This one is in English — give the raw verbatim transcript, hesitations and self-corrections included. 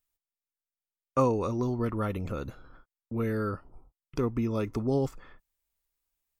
oh, a Little Red Riding Hood, where there'll be like the wolf,